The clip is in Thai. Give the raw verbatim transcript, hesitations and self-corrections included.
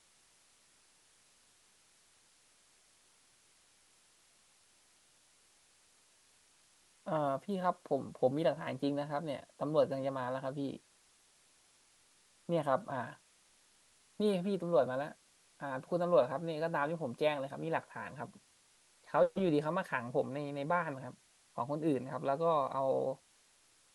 เอ่อพี่ครับผมผมมีหลักฐานจริงนะครับเนี่ยตำรวจกำลังจะมาแล้วครับพี่เนี่ยครับอ่านี่พี่ตำรวจมาแล้วอ่าคุณตำรวจครับนี่ก็ตามที่ผมแจ้งเลยครับมีหลักฐานครับเขาอยู่ดีเขามาขังผมในในบ้านครับของคนอื่นครับแล้วก็เอา